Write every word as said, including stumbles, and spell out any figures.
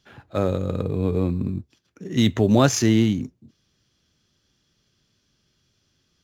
Hem et pour moi, c'est